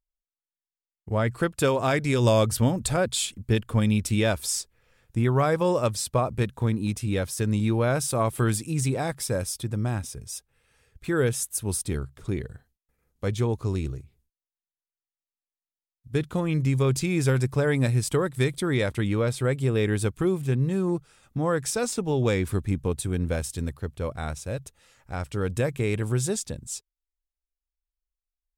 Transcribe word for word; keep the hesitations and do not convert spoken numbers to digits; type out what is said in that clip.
Why crypto ideologues won't touch Bitcoin E T Fs. The arrival of spot Bitcoin E T Fs in the U S offers easy access to the masses. Purists will steer clear. By Joel Khalili. Bitcoin devotees are declaring a historic victory after U S regulators approved a new, more accessible way for people to invest in the crypto asset after a decade of resistance.